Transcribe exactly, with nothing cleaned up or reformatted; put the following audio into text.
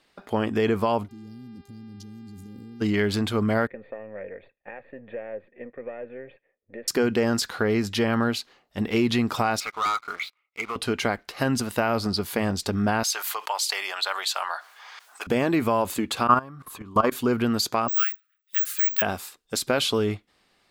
At that point, they'd evolved beyond the Paul James of their early years into American songwriters, acid jazz improvisers, disco dance craze jammers, and aging classic rockers, able to attract tens of thousands of fans to massive football stadiums every summer. The band evolved through time, through life lived in the spotlight, and through death, especially